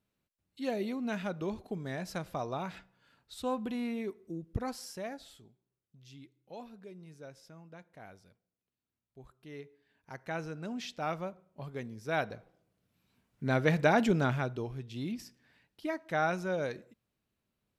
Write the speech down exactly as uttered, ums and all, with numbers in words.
E aí o narrador começa a falar sobre o processo de organização da casa, porque a casa não estava organizada. Na verdade, o narrador diz que a casa